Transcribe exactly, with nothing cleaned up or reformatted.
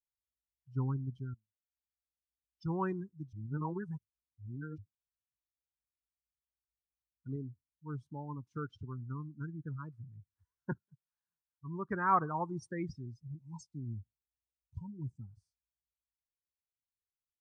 Join the journey. Join the journey. Even though we're here. I mean, we're a small enough church to where none, none of you can hide from me. I'm looking out at all these faces and I'm asking you, come with us.